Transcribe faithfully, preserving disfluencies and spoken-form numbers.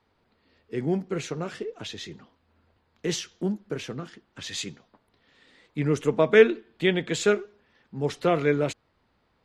en un personaje asesino. Es un personaje asesino. Y nuestro papel tiene que ser mostrarle las